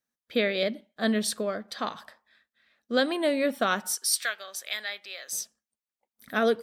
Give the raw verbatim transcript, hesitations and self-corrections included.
period, underscore talk. Let me know your thoughts, struggles, and ideas. I look